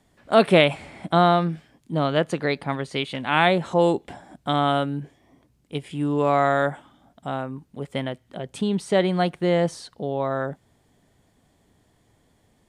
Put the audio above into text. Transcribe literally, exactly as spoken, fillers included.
Okay. Um, no, that's a great conversation. I hope um, if you are um, within a, a team setting like this, or